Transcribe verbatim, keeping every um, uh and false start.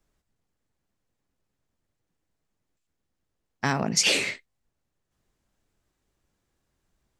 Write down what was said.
Ah, bueno, sí.